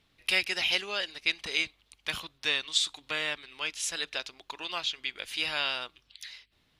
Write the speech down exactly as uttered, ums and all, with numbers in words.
كده كده حلوة انك انت ايه، تاخد نص كوباية من مية السلق بتاعة المكرونة، عشان بيبقى فيها